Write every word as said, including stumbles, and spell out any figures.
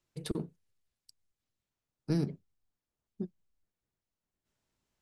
et tout. Mm.